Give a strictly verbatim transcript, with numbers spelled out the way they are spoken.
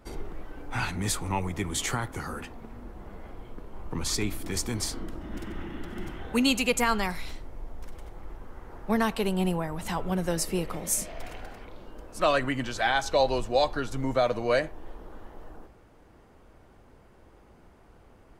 I miss when all we did was track the herd. From a safe distance. We need to get down there. We're not getting anywhere without one of those vehicles. It's not like we can just ask all those walkers to move out of the way.